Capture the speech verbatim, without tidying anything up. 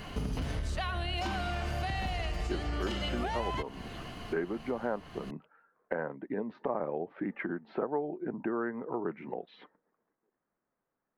His first two albums, David Johansen and In Style, featured several enduring originals.